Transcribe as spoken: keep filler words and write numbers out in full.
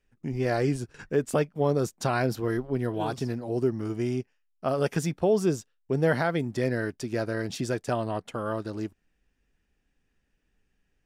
Yeah, he's it's like one of those times where when you're watching an older movie, uh, like because he pulls his when they're having dinner together, and she's like telling Arturo to leave